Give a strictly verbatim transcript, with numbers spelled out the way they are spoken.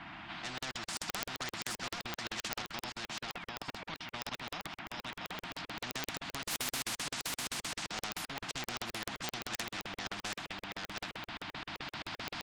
And there's a step right here built into the shot ball. That shot ball is pushed all the way up, all the way up. And there's the push to the existing uh, fourteen millimeter full nine millimeter mag in here.